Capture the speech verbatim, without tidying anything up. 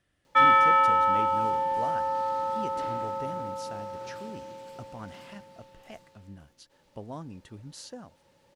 Timmy Tiptoes made no reply. He had tumbled down inside the tree upon half a peck of nuts belonging to himself.